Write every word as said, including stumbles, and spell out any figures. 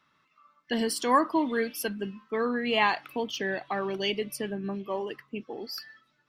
The historical roots of the Buryat culture are related to the Mongolic peoples.